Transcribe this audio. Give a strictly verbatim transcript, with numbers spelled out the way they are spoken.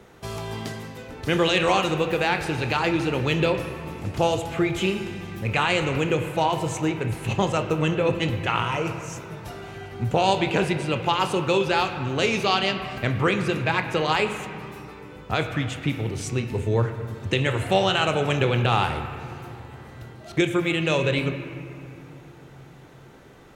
Remember later on in the book of Acts, there's a guy who's at a window, and Paul's preaching. The guy in the window falls asleep and falls out the window and dies. And Paul, because he's an apostle, goes out and lays on him and brings him back to life. I've preached people to sleep before, but they've never fallen out of a window and died. It's good for me to know that even